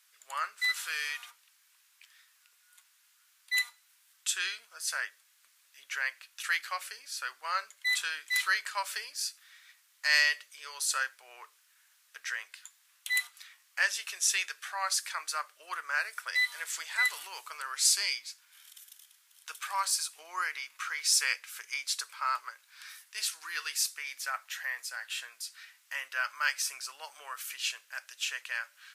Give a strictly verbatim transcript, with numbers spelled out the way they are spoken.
One for food. Two, let's say he drank three coffees. So one, two, three coffees. And he also bought a drink. As you can see, the price comes up automatically. And if we have a look on the receipt, the price is already preset for each department. This really speeds up transactions and uh, makes things a lot more efficient at the checkout.